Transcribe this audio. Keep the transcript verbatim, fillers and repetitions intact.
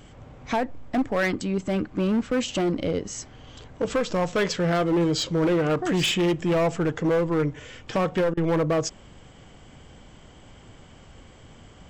How important do you think being first gen is? Well, first off, thanks for having me this morning. I appreciate the offer to come over and talk to everyone about